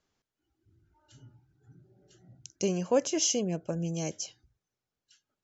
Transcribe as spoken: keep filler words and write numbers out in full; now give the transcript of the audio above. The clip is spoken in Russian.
ты не хочешь имя поменять